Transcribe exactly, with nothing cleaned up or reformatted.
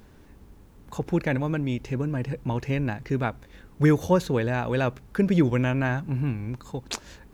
เขาพูดกันว่ามันมี Table Mountain น่ะคือแบบวิวโคตรสวยเลยอะเวลาขึ้นไปอยู่บนนั้นนะอื้อหือ